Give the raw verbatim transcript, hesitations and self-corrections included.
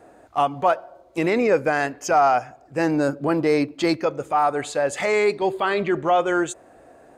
Um, but in any event, uh, then the, one day Jacob the father says, hey, go find your brothers.